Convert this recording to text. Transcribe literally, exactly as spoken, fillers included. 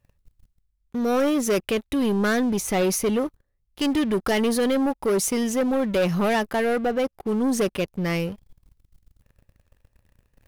মই জেকেটটো ইমান বিচাৰিছিলোঁ কিন্তু দোকানীজনে মোক কৈছিল যে মোৰ দেহৰ আকাৰৰ বাবে কোনো জেকেট নাই।